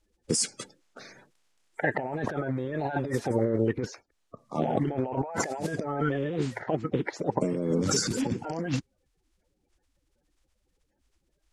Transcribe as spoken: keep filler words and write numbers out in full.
كسب. كان عندي تمنيين حد يكسب غير اللي كسب. من الأربعة كان عندي تمنيين حد يكسب. أنا مش